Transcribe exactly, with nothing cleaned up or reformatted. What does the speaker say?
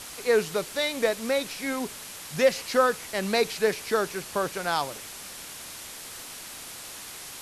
is the thing that makes you this church and makes this church's personality.